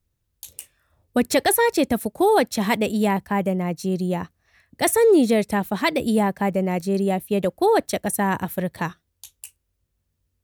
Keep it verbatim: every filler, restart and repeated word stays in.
Wacce ƙasa ce ta fi kowacce haɗa iyaka da Najeriya? Ƙasar Nijar ta fi haɗa iyaka da Najeriya fiye da kowace ƙasa a Afirka.